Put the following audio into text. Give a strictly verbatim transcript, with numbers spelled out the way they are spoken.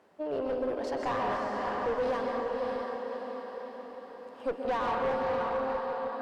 พรุ่งนี้มันเป็นราชการรู้หรือยังหยุดยาว